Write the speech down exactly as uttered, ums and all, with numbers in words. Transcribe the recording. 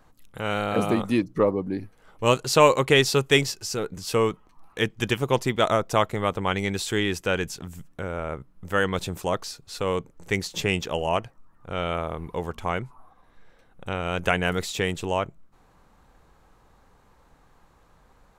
Uh, As they did, probably. Well, so okay, so things, so so it the difficulty about talking about the mining industry is that it's uh, very much in flux. So things change a lot um, over time. Uh, dynamics change a lot.